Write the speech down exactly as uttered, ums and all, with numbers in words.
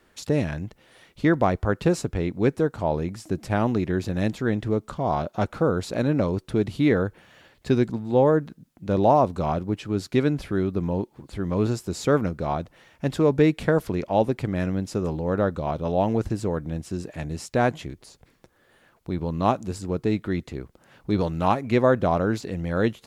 stand, hereby participate with their colleagues, the town leaders, and enter into a, co- a curse and an oath to adhere to the Lord, the law of God, which was given through the Mo- through Moses, the servant of God, and to obey carefully all the commandments of the Lord our God, along with his ordinances and his statutes. We will not, this is what they agreed to, we will not give our daughters in marriage